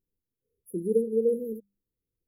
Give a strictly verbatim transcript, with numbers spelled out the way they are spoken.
So you don't really have